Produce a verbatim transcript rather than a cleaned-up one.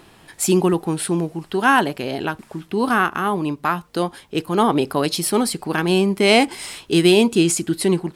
Singolo consumo culturale, che la cultura ha un impatto economico e ci sono sicuramente eventi e istituzioni culturali